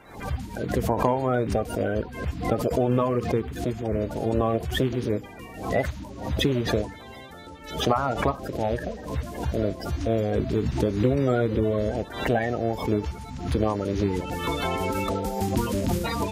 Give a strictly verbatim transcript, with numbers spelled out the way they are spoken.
te voorkomen dat, uh, dat we onnodig depressief worden, onnodig psychische, echt psychische, zware klachten krijgen. En dat, uh, dat, dat doen we door het kleine ongeluk te normaliseren.